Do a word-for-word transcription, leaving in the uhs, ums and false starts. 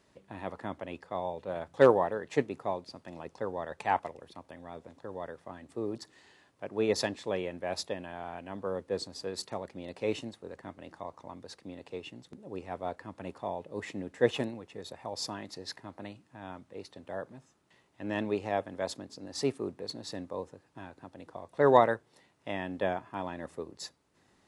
I have a company called uh, Clearwater. It should be called something like Clearwater Capital or something rather than Clearwater Fine Foods. But we essentially invest in a number of businesses, telecommunications with a company called Columbus Communications. We have a company called Ocean Nutrition, which is a health sciences company uh, based in Dartmouth. And then we have investments in the seafood business in both a, a company called Clearwater and uh, Highliner Foods.